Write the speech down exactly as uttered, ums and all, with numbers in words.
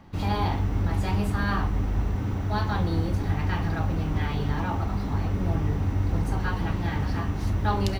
แค่มาแจ้งให้ทราบว่าตอนนี้สถานการณ์ทางเราเป็นยังไงแล้วเราก็ต้องขอให้คุณมนพ้นสภาพพนักงานนะคะเรามี